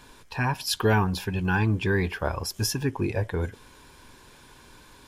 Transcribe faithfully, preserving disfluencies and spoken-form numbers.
Taft's grounds for denying jury trial specifically echoed